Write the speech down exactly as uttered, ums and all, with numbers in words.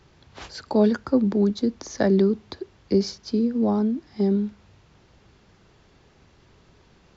сколько будет салют эс ти уан эм